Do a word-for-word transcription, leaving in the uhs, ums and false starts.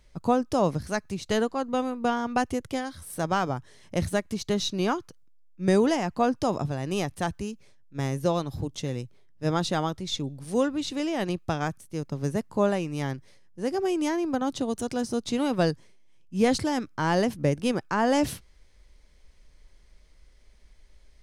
הכל טוב, החזקתי שתי דקות באמבטיית קרח, סבבה. החזקתי שתי שניות, מעולה, הכל טוב. אבל אני יצאתי מהאזור הנוחות שלי. ומה שאמרתי שהוא גבול בשבילי, אני פרצתי אותו, וזה כל העניין. זה גם העניין עם בנות שרוצות לעשות שינוי, אבל יש להם א', ב', ג', א',